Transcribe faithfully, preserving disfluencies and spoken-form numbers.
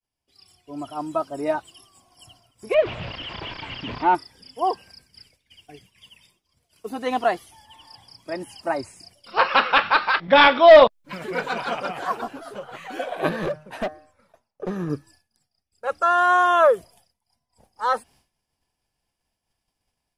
Kung makaambak ka diya. Sige! Ha? Oh! Ay. Gusto tayo nga price? French fries. Gago! Tatay! As